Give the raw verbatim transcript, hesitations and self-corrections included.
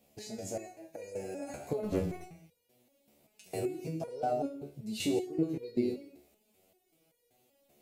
senza eh, accorgerti. Ero lì che parlavo, dicevo quello che vedevo.